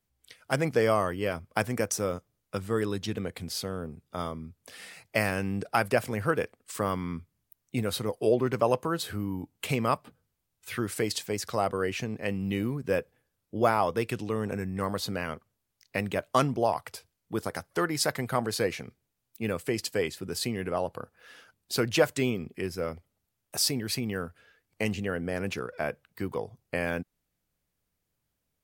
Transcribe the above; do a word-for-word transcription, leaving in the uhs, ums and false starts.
I think they are, yeah. I think that's a, a very legitimate concern. Um, and I've definitely heard it from, you know, sort of older developers who came up through face-to-face collaboration and knew that, wow, they could learn an enormous amount and get unblocked with like a thirty-second conversation, you know, face-to-face with a senior developer. So Jeff Dean is a, a senior, senior engineer and manager at Google. And